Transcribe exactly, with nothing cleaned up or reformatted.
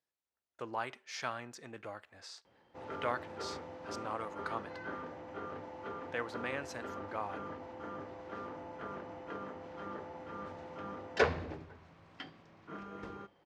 The light shines in the darkness. The darkness has not overcome it. There was a man sent from God.